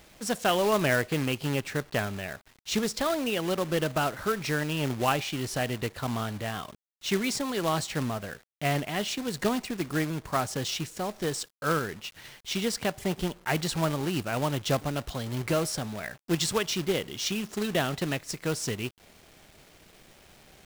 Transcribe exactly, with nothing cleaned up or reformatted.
was a fellow American making a trip down there. She was telling me a little bit about her journey and why she decided to come on down. She recently lost her mother, and as she was going through the grieving process, she felt this urge. She just kept thinking, I just want to leave. I want to jump on a plane and go somewhere, which is what she did. She flew down to Mexico City.